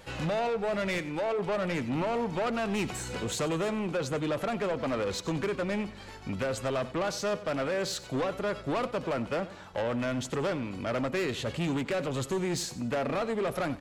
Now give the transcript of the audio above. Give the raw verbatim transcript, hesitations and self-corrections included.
Molt bona nit, molt bona nit, molt bona nit. Us saludem des de Vilafranca del Penedès, concretament des de la plaça Penedès quatre, quarta planta, on ens trobem ara mateix, aquí ubicats als estudis de Ràdio Vilafranca.